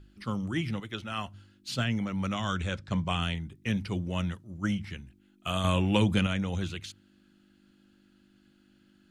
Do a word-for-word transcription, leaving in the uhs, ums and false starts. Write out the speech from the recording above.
term regional because now Sangamon and Menard have combined into one region. Uh, Logan, I know, has ex-